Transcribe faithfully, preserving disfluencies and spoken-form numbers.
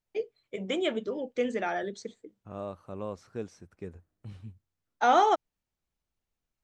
الدنيا بتقوم وبتنزل على لبس الفيلم. اه خلاص خلصت كده. اه